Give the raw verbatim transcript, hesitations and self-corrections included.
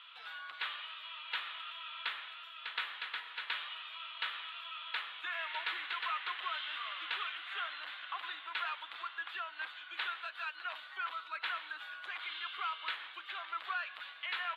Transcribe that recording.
Damn, O P's about to run this. You couldn't shun this. I'm leaving rappers with the dumbness because I got no feelings like numbness. Taking your problems, becoming right. And now